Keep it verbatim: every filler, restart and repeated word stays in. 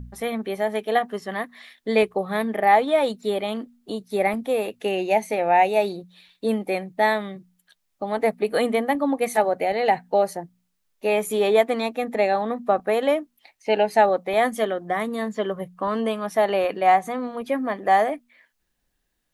Entonces empieza a hacer que las personas le cojan rabia y quieren, y quieran que, que ella se vaya y intentan, ¿cómo te explico? Intentan como que sabotearle las cosas. Que si ella tenía que entregar unos papeles, se los sabotean, se los dañan, se los esconden, o sea, le, le hacen muchas maldades